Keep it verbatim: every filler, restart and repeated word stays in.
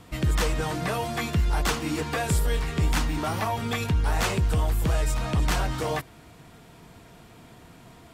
Cause they don't know me. I could be your best friend and you be my homie. I ain't gon' flex, I'm not gon'